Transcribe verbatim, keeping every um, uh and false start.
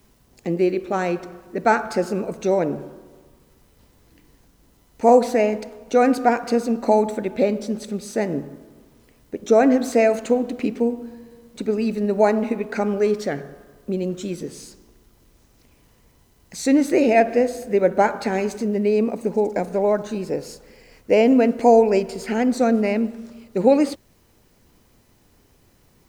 And they replied, "The baptism of John." Paul said, John's baptism called for repentance from sin, but John himself told the people to believe in the one who would come later, meaning Jesus. As soon as they heard this, they were baptized in the name of the, of the Lord Jesus. Then, when Paul laid his hands on them, the Holy Spirit